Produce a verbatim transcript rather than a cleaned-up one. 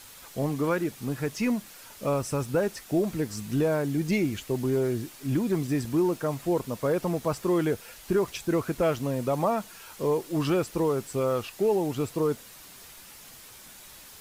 Он говорит, мы хотим э, создать комплекс для людей, чтобы людям здесь было комфортно. Поэтому построили трех-четырехэтажные дома, э, уже строится школа, уже строят